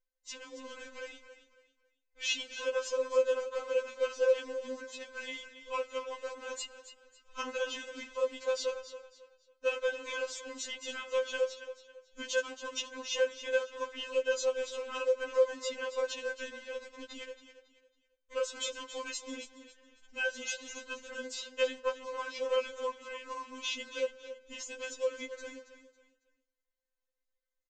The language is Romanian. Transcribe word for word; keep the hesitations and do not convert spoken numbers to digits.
ține-mă de vrei, și de la salva de la cameră de călzare mulți evrei, parcă condamnați, angajetul lui fabrica sa, dar pentru că era sfânt să-i ține angajați, îți anunț concediu și a lichidat copiilor de sa personală pentru a menține afacerea de linia de plutire. La sfârșitul povestirii, naziștii judecătorenți, iar impactul major al eforturilor lui Hitler este dezvăluit că